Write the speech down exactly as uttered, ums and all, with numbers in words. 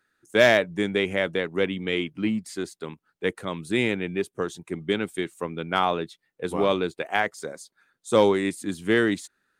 that, then they have that ready-made lead system that comes in, and this person can benefit from the knowledge as wow. well as the access. So it's, it's very